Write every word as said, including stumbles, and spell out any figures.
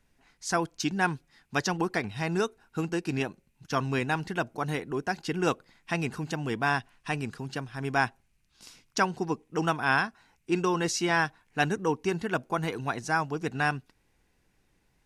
Sau chín năm và trong bối cảnh hai nước hướng tới kỷ niệm tròn mười năm thiết lập quan hệ đối tác chiến lược hai nghìn không trăm mười ba đến hai nghìn không trăm hai mươi ba. Trong khu vực Đông Nam Á, Indonesia là nước đầu tiên thiết lập quan hệ ngoại giao với Việt Nam.